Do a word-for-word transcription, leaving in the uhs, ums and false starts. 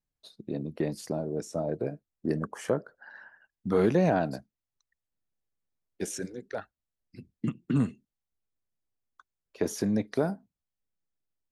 Yeni gençler vesaire, yeni kuşak. Böyle yani. Kesinlikle. Kesinlikle.